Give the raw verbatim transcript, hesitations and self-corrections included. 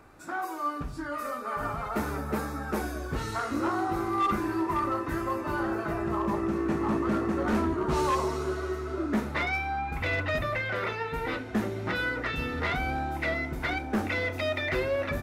Tell the children I, I know you want to give a man. I will tell you all.